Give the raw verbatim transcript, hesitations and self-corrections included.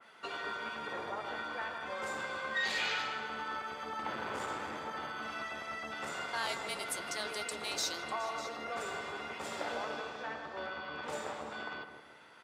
Five minutes until detonation.